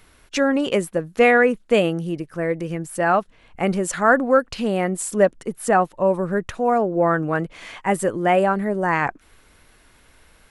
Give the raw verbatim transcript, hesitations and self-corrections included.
Journey is the very thing, he declared to himself, and his hard-worked hand slipped itself over her toil-worn one as it lay on her lap.